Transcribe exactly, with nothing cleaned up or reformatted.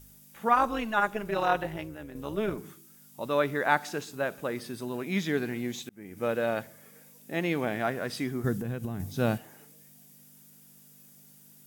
Probably not going to be allowed to hang them in the Louvre. Although I hear access to that place is a little easier than it used to be. But uh, anyway, I, I see who heard the headlines. Uh,